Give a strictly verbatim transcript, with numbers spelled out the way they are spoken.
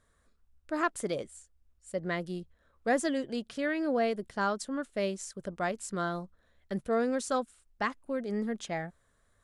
"Perhaps it is," said Maggie, resolutely clearing away the clouds from her face with a bright smile and throwing herself backward in her chair.